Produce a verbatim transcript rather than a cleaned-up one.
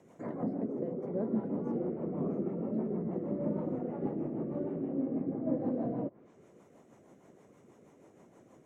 違うかもしれない。